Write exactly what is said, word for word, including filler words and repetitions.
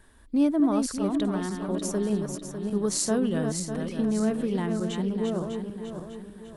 Near the mosque lived a man called Salim, who was so learned that he knew every language in the world.